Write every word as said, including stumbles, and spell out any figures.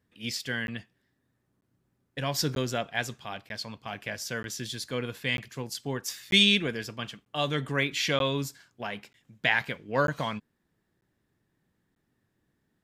Eastern. It also goes up as a podcast on the podcast services. Just go to the Fan Controlled Sports feed where there's a bunch of other great shows like Back at Work on